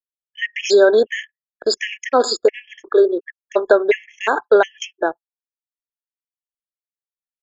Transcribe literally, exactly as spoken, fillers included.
Zionites respecten el sistema endoclínic, com també ho fa la Hadda.